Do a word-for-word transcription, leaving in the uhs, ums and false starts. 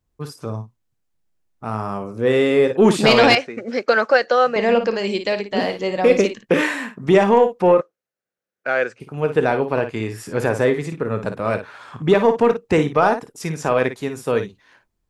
Justo. A ver. Uy, a Menos ver, es, sí. me conozco de todo, menos lo que me dijiste ahorita de, de Dragoncito. Viajo por. A ver, es que cómo te la hago para que, o sea, sea difícil, pero no tanto. A ver. Viajo por Teyvat sin saber quién soy.